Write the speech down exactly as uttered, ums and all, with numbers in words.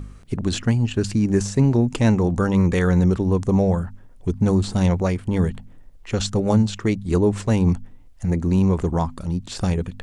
It was strange to see this single candle burning there in the middle of the moor, with no sign of life near it, just the one straight yellow flame and the gleam of the rock on each side of it.